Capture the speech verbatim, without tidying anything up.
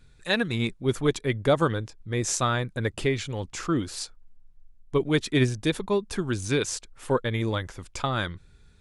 Enemy with which a government may sign an occasional truce, but which it is difficult to resist for any length of time.